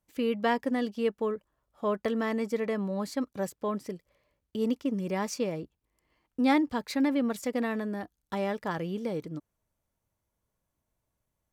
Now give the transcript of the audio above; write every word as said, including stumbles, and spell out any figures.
Feedback നൽകിയപ്പോൾ hotel മാനേജരുടെ മോശം റെസ്പൊൺസിൽ എനിക്ക് നിരാശയായി. ഞാൻ ഭക്ഷണ വിമർശകനാണെന്ന് അയാൾക്ക് അറിയില്ലായിരുന്നു.